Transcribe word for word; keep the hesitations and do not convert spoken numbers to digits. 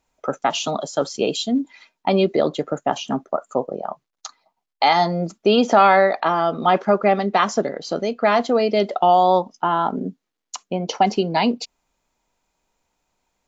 professional association, and you build your professional portfolio. And these are um, my program ambassadors. So they graduated all um, in twenty nineteen.